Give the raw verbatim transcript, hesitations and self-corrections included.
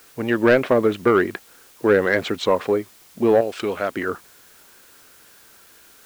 "When your grandfather's buried," Graham answered softly, "we'll all feel happier."